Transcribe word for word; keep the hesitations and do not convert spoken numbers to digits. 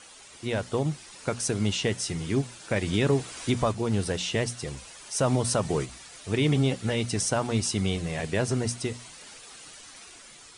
И о том, как совмещать семью, карьеру и погоню за счастьем, само собой, времени на эти самые семейные обязанности